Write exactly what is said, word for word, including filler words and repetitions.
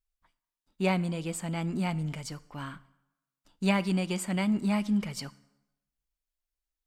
야민에게서 난 야민 가족과 야긴에게서 난 야긴 가족,